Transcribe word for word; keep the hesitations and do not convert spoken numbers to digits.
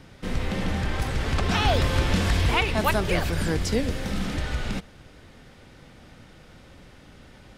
Hey! Hey, have what something gift? For her, too.